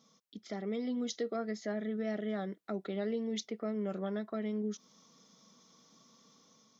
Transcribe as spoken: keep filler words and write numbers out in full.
Hitzarmen linguistikoak ezarri beharrean, aukera linguistikoak norbanakoaren gustuko egoera berezia du.